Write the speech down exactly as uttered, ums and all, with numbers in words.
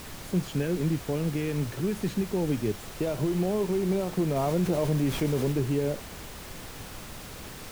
Lass uns schnell in die Vollen gehen. Grüß dich, Nico, wie geht's? Ja, guten Morgen, guten Mittag, guten Abend, auch in die schöne Runde hier.